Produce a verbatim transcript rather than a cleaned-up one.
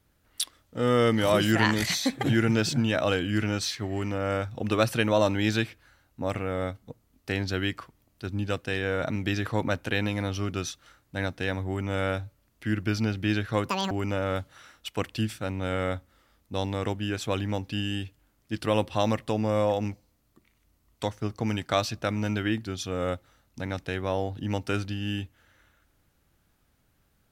Um, ja, Juren is, Juren is, niet, allee, Juren is gewoon uh, op de wedstrijd wel aanwezig. Maar uh, tijdens de week, het is niet dat hij uh, hem bezighoudt met trainingen en zo. Dus ik denk dat hij hem gewoon uh, puur business bezighoudt. Gewoon uh, sportief. En uh, dan uh, Robbie is wel iemand die, die er wel op hamert om, uh, om toch veel communicatie te hebben in de week. Dus uh, ik denk dat hij wel iemand is die...